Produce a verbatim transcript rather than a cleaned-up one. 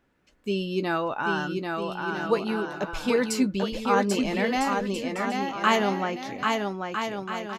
the you know um, the, you know the, you know what you uh, appear what you to be appear on the internet on the internet I don't like you I don't like I don't like